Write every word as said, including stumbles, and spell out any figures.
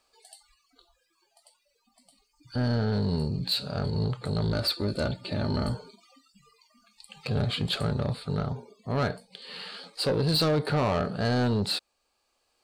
And I'm not gonna mess with that camera. I can actually turn it off for now. Alright, so this is our car, and